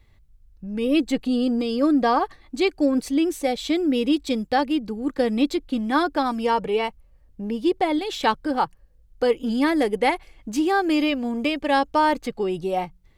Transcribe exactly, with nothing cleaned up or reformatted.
में जकीन नेईं होंदा जे कौंसलिङ सैशन मेरी चिंता गी दूर करने च किन्ना कामयाब रेहा ऐ। मिगी पैह्लें शक्क हा, पर इ'यां लगदा ऐ जि'यां मेरे मूंढें परा भार चकोई गेआ ऐ।